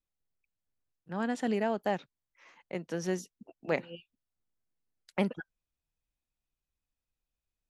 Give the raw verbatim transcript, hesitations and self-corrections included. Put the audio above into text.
No van a salir a votar. Entonces, bueno, entonces,